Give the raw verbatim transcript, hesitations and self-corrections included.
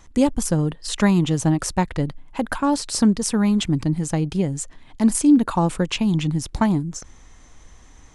The episode, strange as unexpected, had caused some disarrangement in his ideas and seemed to call for a change in his plans.